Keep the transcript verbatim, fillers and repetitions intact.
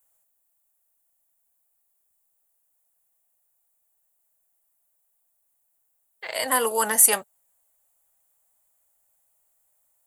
En algunas siempre